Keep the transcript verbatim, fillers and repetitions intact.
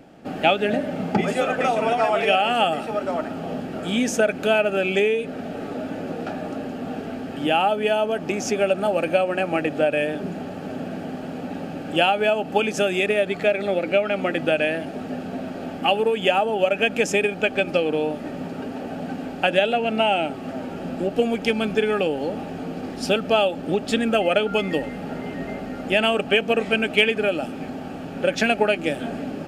ಯಾವ್ದು ಹೇಳಿ? ಈಗ ಈ ಸರ್ಕಾರದಲ್ಲಿ ಯಾವ್ಯಾವ ಡಿ ಸಿಗಳನ್ನು ವರ್ಗಾವಣೆ ಮಾಡಿದ್ದಾರೆ, ಯಾವ್ಯಾವ ಪೊಲೀಸ್ ಏರಿಯಾ ಅಧಿಕಾರಿಗಳನ್ನು ವರ್ಗಾವಣೆ ಮಾಡಿದ್ದಾರೆ, ಅವರು ಯಾವ ವರ್ಗಕ್ಕೆ ಸೇರಿರ್ತಕ್ಕಂಥವರು, ಅದೆಲ್ಲವನ್ನು ಉಪಮುಖ್ಯಮಂತ್ರಿಗಳು ಸ್ವಲ್ಪ ಹುಚ್ಚಿನಿಂದ ಹೊರಗೆ ಬಂದು ಏನೋ ಅವ್ರು ಪೇಪರ್ ಪೆನ್ನು ಕೇಳಿದ್ರಲ್ಲ ರಕ್ಷಣೆ ಕೊಡೋಕ್ಕೆ,